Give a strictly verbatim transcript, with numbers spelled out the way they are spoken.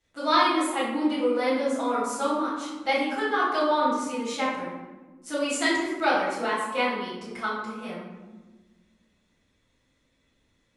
The lioness had wounded Orlando's arm so much that he could not go on to see the shepherd, so he sent his brother to ask Ganymede to come to him.